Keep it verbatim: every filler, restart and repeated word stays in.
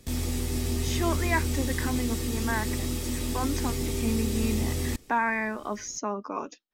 Shortly after the coming of the Americans, Bontoc became a unit barrio of Sogod.